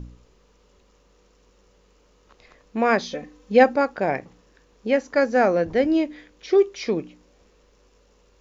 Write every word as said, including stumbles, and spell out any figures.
Маша, я пока. Я сказала, да не чуть-чуть.